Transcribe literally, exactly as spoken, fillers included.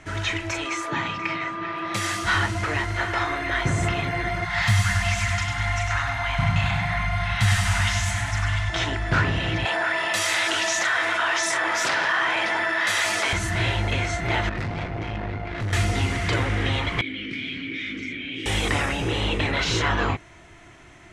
What you taste like, hot breath upon my skin, release demons from within, fresh sins we keep creating, each time our souls collide, this pain is never ending, you don't mean anything, bury me in a shallow